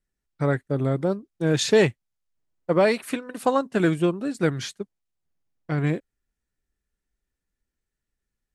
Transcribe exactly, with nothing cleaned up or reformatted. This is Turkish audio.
karakterlerden. Ee, şey ya ben ilk filmini falan televizyonda izlemiştim. Yani